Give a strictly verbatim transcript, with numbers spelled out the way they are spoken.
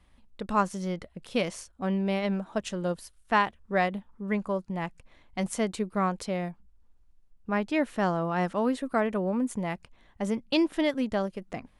deposited a kiss on Ma'am Hucheloup's fat, red, wrinkled neck, and said to Grantaire, "My dear fellow, I have always regarded a woman's neck as an infinitely delicate thing.